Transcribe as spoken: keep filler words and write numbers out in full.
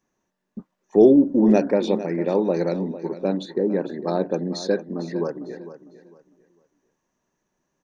Fou una casa pairal de gran importància i arribà a tenir set masoveries.